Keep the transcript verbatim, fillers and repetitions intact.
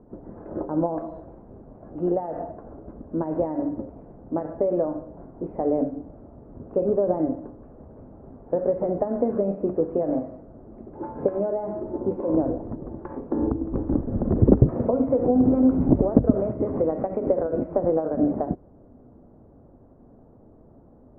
Amos, Gilad, Mayán, Marcelo y Salem. Querido Dani, representantes de instituciones, señoras y señores. Hoy se cumplen cuatro meses del ataque terrorista de la organización.